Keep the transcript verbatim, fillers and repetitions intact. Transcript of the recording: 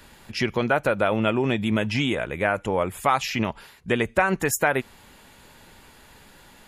circondata da un alone di magia legato al fascino delle tante star